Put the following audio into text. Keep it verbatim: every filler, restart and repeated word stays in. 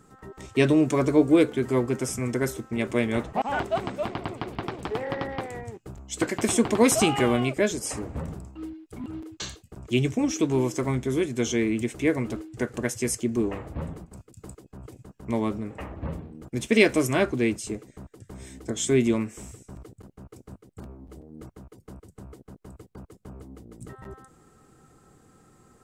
Я думаю, про другое, кто играл в джи ти эй San Andreas, тут меня поймет. Что как-то все простенько, вам не кажется? Я не помню, чтобы во втором эпизоде даже или в первом так, так простецки было. Ну ладно. Но теперь я-то знаю, куда идти. Так что идем.